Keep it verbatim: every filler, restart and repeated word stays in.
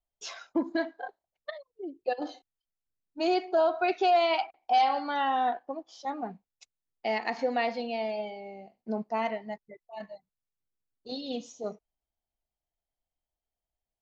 Me irritou porque é uma. Como que chama? É, a filmagem é. Não para, né? Cortada? Isso.